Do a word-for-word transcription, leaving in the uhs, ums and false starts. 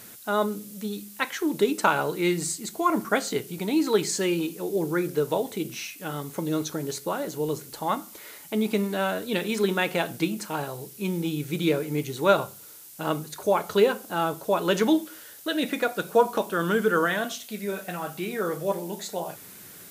Um, the actual detail is, is quite impressive. You can easily see or read the voltage um, from the on-screen display as well as the time. And you can uh, you know, easily make out detail in the video image as well. Um, it's quite clear, uh, quite legible. Let me pick up the quadcopter and move it around just to give you an idea of what it looks like.